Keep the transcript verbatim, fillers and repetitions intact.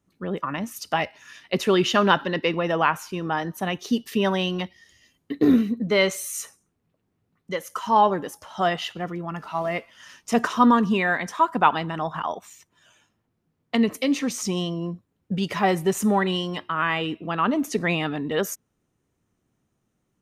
really honest, but it's really shown up in a big way the last few months. And I keep feeling this, this call or this push, whatever you want to call it, to come on here and talk about my mental health. And it's interesting because this morning I went on Instagram and just